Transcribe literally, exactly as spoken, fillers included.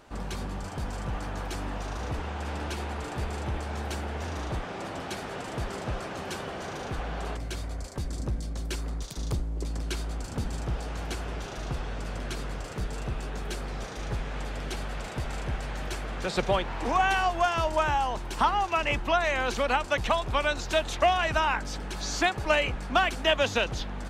Disappoint. Well, well, well, how many players would have the confidence to try that? Simply magnificent.